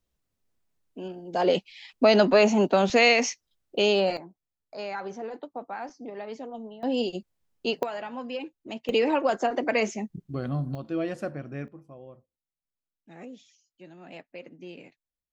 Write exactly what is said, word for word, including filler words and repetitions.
Mm, dale. Bueno, pues entonces eh, eh, avísale a tus papás, yo le aviso a los míos y, y cuadramos bien. Me escribes al WhatsApp, ¿te parece? Bueno, no te vayas a perder, por favor. Ay, yo no me voy a perder.